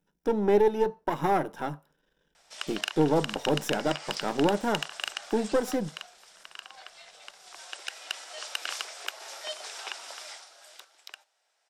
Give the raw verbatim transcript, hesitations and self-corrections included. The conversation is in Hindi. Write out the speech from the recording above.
तो मेरे लिए पहाड़ था। एक तो वह बहुत ज्यादा पका हुआ था, ऊपर से